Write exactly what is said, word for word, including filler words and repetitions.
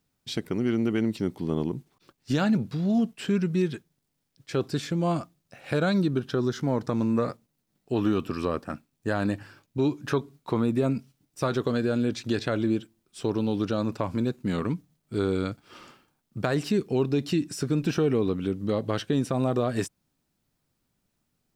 şakanı birinde benimkini kullanalım. Yani bu tür bir çatışma herhangi bir çalışma ortamında oluyordur zaten. Yani bu çok komedyen, sadece komedyenler için geçerli bir sorun olacağını tahmin etmiyorum. Ee, belki oradaki sıkıntı şöyle olabilir. Başka insanlar daha es-